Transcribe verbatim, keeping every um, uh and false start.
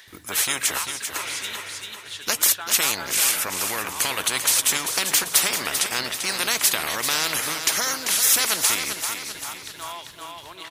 the future. Let's change from the world of politics to entertainment, and in the next hour, a man who turned seventy.